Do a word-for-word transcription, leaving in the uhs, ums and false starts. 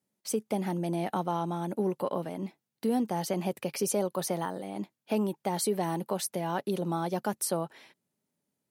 Sitten hän menee avaamaan ulko-oven, työntää sen hetkeksi selkoselälleen, hengittää syvään kosteaa ilmaa ja katsoo,